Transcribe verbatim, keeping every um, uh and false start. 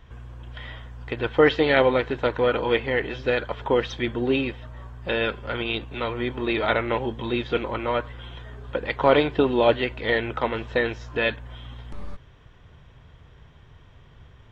Okay, the first thing I would like to talk about over here is that, of course, we believe, uh, I mean, not we believe, I don't know who believes or not, but according to logic and common sense, that